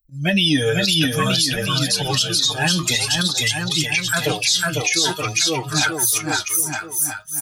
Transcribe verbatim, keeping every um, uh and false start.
Many years, many years, many years, horses and games, and games, adults, adults, children, children, children.